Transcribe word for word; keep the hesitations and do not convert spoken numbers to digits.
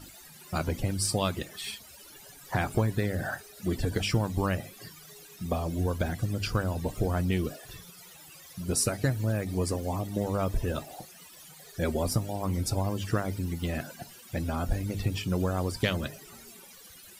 I became sluggish. Halfway there, we took a short break, but we were back on the trail before I knew it. The second leg was a lot more uphill. It wasn't long until I was dragging again and not paying attention to where I was going.